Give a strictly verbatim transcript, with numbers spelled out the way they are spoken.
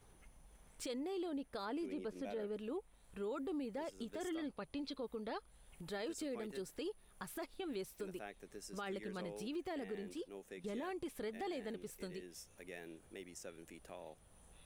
చెన్నైలోని college bus డ్రైవర్లు road మీద ఇతరులను పట్టించుకోకుండా డ్రైవ్ చేయడం చూస్తే అసహ్యం వేస్తుంది. వాళ్ళకి మన జీవితాల గురించి ఎలాంటి శ్రద్ధ లేదనిపిస్తుంది.